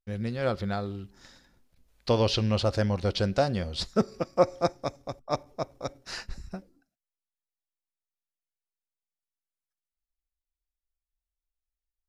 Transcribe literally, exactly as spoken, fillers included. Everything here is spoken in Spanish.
niños y al final todos nos hacemos de ochenta años.